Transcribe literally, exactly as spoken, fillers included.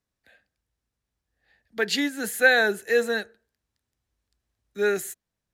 But Jesus says, isn't this